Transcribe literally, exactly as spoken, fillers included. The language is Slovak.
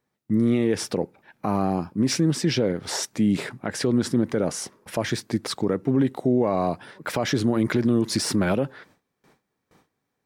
nie je strop. A myslím si, že z tých, ak si odmyslíme teraz fašistickú republiku a k fašizmu inklidujúci Smer,